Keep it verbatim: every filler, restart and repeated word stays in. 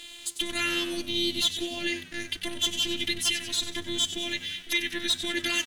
Sto ramo di, di scuole, eh, che però non sono solo di pensiero, ma sono proprio scuole, vere e proprie scuole pratiche.